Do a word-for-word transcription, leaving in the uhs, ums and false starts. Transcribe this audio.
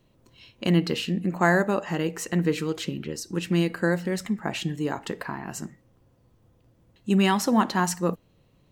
In addition, inquire about headaches and visual changes, which may occur if there is compression of the optic chiasm. You may also want to ask about